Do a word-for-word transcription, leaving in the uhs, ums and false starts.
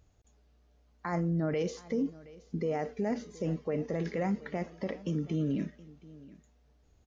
Al noreste de Atlas se encuentra el gran cráter Endymion.